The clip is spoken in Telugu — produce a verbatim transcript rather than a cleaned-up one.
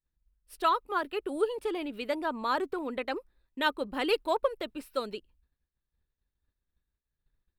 స్టాక్ మార్కెట్ ఊహించలేని విధంగా మారుతూ ఉండటం నాకు భలే కోపం తెప్పిస్తోంది.